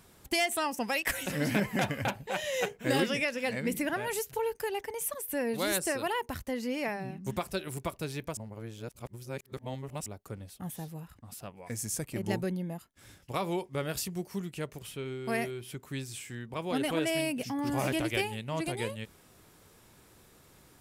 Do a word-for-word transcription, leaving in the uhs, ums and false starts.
T S un, on s'en bat les couilles. non, oui. je rigole, je rigole. Ah, mais oui. c'est vraiment ouais. juste pour le, la connaissance. Ouais, juste, euh, voilà, partager. Euh... Vous, partagez, vous partagez pas. Vous avez la connaissance. Un savoir. Un savoir. Et c'est ça qui est Et beau. de la bonne humeur. Bravo. Bah, merci beaucoup, Lucas, pour ce, ouais. ce quiz. Je suis... Bravo on à est, toi, Yasmine. On est... Je crois que t'as gagné. Non, t'as gagné.